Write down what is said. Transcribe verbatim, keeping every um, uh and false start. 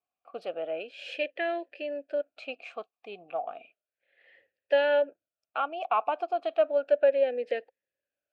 খুঁজে বেড়াই সেটাও কিন্তু ঠিক সত্যি নয়। তা আমি আপাতত যেটা বলতে পারি আমি যে